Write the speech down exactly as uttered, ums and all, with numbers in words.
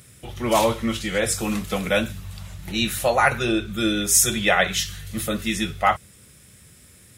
provável que não estivesse com um número tão grande. E falar de, de cereais infantis e de papas